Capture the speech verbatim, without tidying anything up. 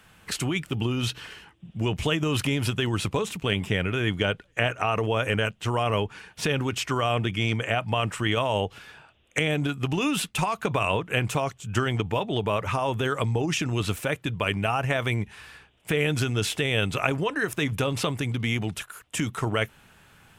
Next week, the Blues will play those games that they were supposed to play in Canada. They've got at Ottawa and at Toronto, sandwiched around a game at Montreal. And the Blues talk about, and talked during the bubble about, how their emotion was affected by not having fans in the stands. I wonder if they've done something to be able to to correct.